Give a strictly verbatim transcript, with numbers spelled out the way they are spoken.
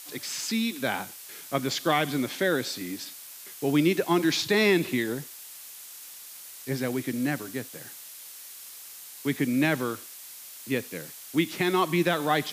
exceed that of the scribes and the Pharisees, what we need to understand here is that we could never get there. We could never get there. We cannot be that righteous.